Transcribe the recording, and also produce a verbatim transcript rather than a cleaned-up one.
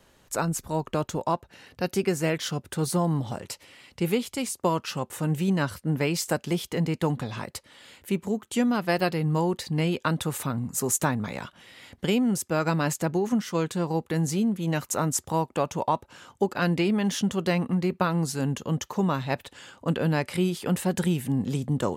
Ansbrauch dort ob, dat die Gesellschaft zusammenholt. Die wichtigste Botschaft von Weihnachten weist dat Licht in die Dunkelheit. Wie brugt jümmer wedder den Mode nee anzufangen, so Steinmeier. Bremens Bürgermeister Bovenschulte robt in sin Weihnachtsansbrauch dort ob, ook an die Menschen zu denken, die bang sind und Kummer hebt und öner Krieg und Verdrieven lieden dort.